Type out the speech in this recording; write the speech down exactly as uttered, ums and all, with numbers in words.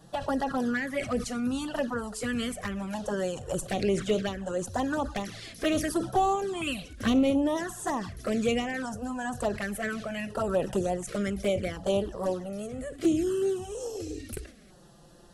Ya cuenta con más de ocho mil reproducciones al momento de estarles yo dando esta nota, pero se supone, amenaza con llegar a los números que alcanzaron con el cover que ya les comenté de Adele, Rolling in the Deep.